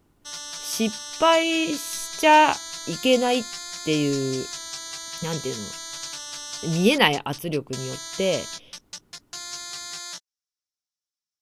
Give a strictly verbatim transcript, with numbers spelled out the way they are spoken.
失敗しちゃいけないっていう、なんていうの、見えない圧力によって、